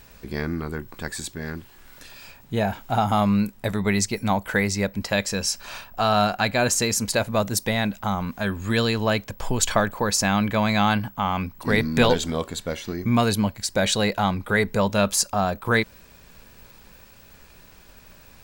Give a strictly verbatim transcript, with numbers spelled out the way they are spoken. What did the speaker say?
Again, another Texas band. Yeah, um, everybody's getting all crazy up in Texas. Uh, I got to say some stuff about this band. Um, I really like the post-hardcore sound going on. Um, great mm, build. Mother's Milk especially. Mother's Milk especially. Um, great build-ups. Uh, great